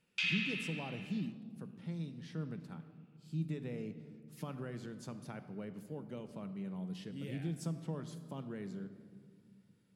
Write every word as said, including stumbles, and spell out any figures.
He gets a lot of heat for paying Sherman time. He did a fundraiser in some type of way before GoFundMe and all this shit, but yeah. he did some sort of fundraiser